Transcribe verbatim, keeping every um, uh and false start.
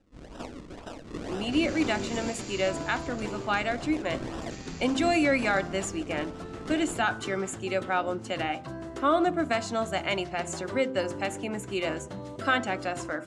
Immediate reduction of mosquitoes after we've applied our treatment. Enjoy your yard this weekend. Put a stop to your mosquito problem today. Call on the professionals at AnyPest to rid those pesky mosquitoes. Contact us for